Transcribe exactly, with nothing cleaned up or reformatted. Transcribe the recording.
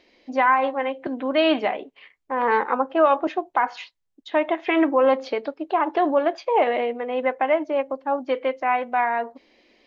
যাই, মানে একটু দূরেই যাই। আহ আমাকে অবশ্য পাঁচ ছয়টা ফ্রেন্ড বলেছে, তোকে কি আর কেউ বলেছে এ, মানে এই ব্যাপারে যে কোথাও যেতে চাই বা